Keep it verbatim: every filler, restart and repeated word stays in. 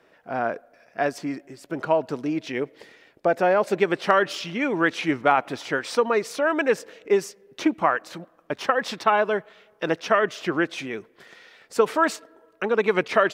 uh, as he, he's been called to lead you. But I also give a charge to you, Richview Baptist Church. So my sermon is, is two parts, a charge to Tyler and a charge to Richview. So first, I'm going to give a charge